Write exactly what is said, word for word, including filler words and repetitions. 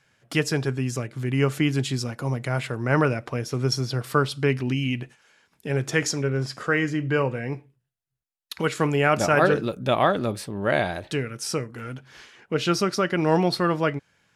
gets into these like video feeds and she's like, oh my gosh, I remember that place. So this is her first big lead. And it takes them to this crazy building, which from the outside... The art, just, the art looks rad. Dude, it's so good. Which just looks like a normal sort of like